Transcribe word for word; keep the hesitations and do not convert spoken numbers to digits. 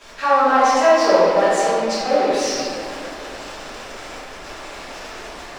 How am I to tell that seems close?